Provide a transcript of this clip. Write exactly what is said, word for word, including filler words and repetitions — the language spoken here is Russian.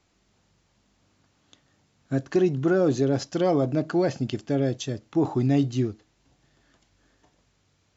открыть браузер астрал одноклассники вторая часть похуй найдет